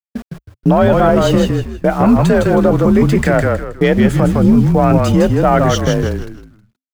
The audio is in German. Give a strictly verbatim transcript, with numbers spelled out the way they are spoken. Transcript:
Neureiche, Beamte oder Politiker werden von ihm pointiert dargestellt.